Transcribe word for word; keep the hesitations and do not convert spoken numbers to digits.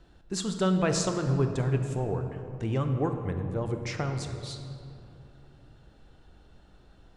This was done by someone who had darted forward, the young workman in velvet trousers.